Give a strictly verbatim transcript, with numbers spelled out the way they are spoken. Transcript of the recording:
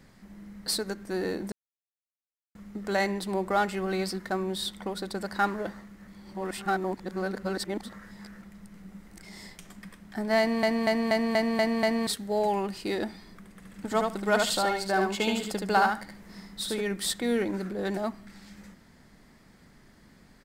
so that the, the blends more gradually as it comes closer to the camera, or channel little schemes. And then, then, then, then, then, then, then this wall here, drop the brush size down, change it to black, so you're obscuring the blur now.